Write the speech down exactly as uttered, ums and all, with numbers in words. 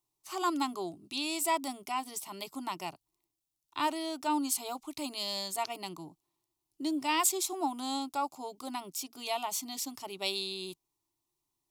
खालामनांगौ बे जादों गाज्रि साननायखौ नागार आरो गावनि सायाव फोथायनो जागायनांगौ। नों गासै समावनो गावखौ गोनांथि गैयालासेनो सोंखारिबाय।